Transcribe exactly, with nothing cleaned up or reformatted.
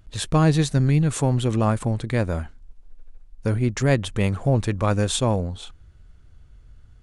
despises the meaner forms of life altogether, though he dreads being haunted by their souls.